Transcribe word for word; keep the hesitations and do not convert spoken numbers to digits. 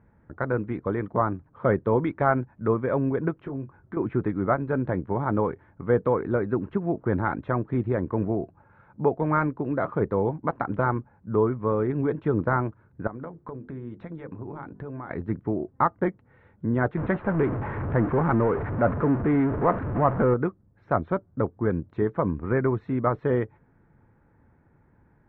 các đơn vị có liên quan, khởi tố bị can đối với ông Nguyễn Đức Trung, cựu Chủ tịch Ủy ban nhân dân thành phố Hà Nội về tội lợi dụng chức vụ quyền hạn trong khi thi hành công vụ. Bộ Công an cũng đã khởi tố, bắt tạm giam đối với Nguyễn Trường Giang, giám đốc công ty trách nhiệm hữu hạn thương mại dịch vụ Arctic. Nhà chức trách xác định thành phố Hà Nội đặt công ty Wattwater Đức sản xuất độc quyền chế phẩm Redoxy ba C